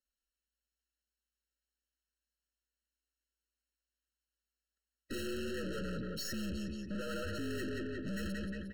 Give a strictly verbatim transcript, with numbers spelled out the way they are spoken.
Sí, la verdad que